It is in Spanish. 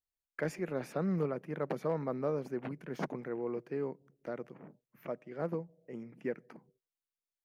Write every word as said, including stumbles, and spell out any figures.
Casi rasando la tierra pasaban bandadas de buitres con revoloteo tardo, fatigado e incierto.